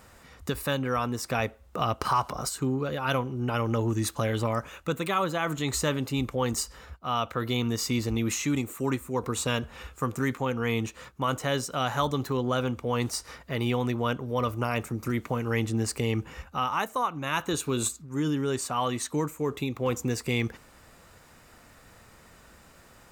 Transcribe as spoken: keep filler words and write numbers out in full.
defender on this guy uh, Papas, who I don't I don't know who these players are, but the guy was averaging seventeen points uh, per game this season. He was shooting forty-four percent from three-point range. Montez uh, held him to eleven points, and he only went one of nine from three-point range in this game. Uh, I thought Mathis was really, really solid. He scored fourteen points in this game.